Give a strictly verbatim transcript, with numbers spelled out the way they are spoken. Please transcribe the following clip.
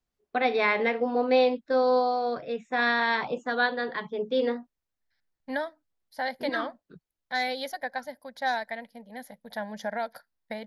por allá en algún momento esa, esa banda argentina? No, ¿sabes que No. no? Eh, y eso que acá se escucha, acá en Argentina se escucha mucho rock,